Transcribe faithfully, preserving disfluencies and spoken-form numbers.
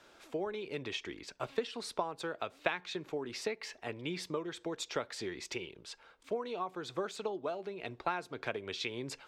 Forney Industries, official sponsor of Faction forty-six and Nice Motorsports Truck Series teams. Forney offers versatile welding and plasma cutting machines